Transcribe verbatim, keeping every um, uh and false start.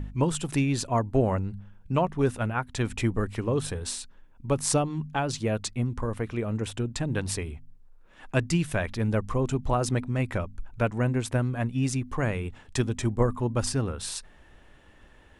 Most of these are born not with an active tuberculosis, but some as yet imperfectly understood tendency, a defect in their protoplasmic makeup that renders them an easy prey to the tubercle bacillus.